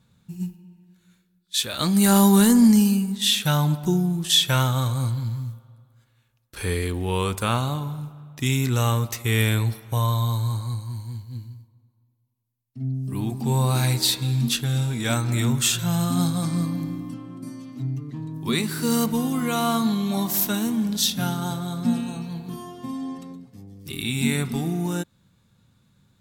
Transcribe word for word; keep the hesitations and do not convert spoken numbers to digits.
想要问你想不想陪我到地老天荒。如果爱情这样忧伤，为何不让我分享？你也不问